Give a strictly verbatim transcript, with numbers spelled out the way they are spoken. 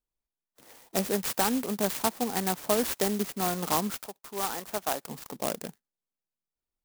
Es entstand unter Schaffung einer vollständig neuen Raumstruktur ein Verwaltungsgebäude.